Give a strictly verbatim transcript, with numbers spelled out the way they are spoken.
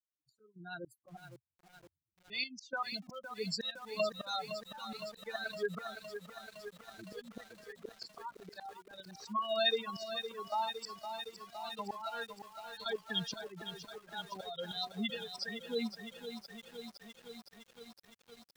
Not as fun. Dane's showing a perfect example of uh, get out of your butt. Small eddy, I'm steady, I'm body, I'm body, I'm body, the water, the water. I was going to try to get out of the water now. He did it safely, safely, safely, safely, safely, safely.